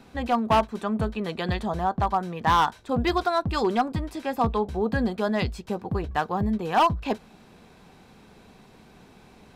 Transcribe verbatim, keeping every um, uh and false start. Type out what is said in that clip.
의견과 부정적인 의견을 전해왔다고 합니다. 좀비고등학교 운영진 측에서도 모든 의견을 지켜보고 있다고 하는데요.